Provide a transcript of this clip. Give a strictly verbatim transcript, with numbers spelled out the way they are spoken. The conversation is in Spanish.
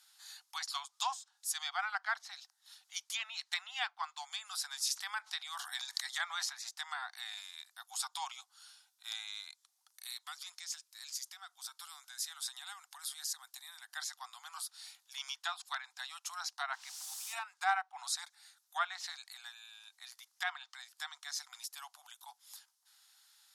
Pues los dos se me van a la cárcel. Y tiene, tenía cuando menos en el sistema anterior, el que ya no es el sistema eh, acusatorio, eh, eh, más bien que es el, el sistema acusatorio donde decía lo señalaban, por eso ya se mantenían en la cárcel cuando menos limitados cuarenta y ocho horas para que pudieran dar a conocer cuál es el, el, el, el dictamen, el predictamen que hace el Ministerio Público